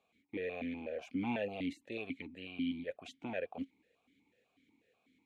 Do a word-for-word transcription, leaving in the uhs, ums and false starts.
eh, smanie isteriche di acquistare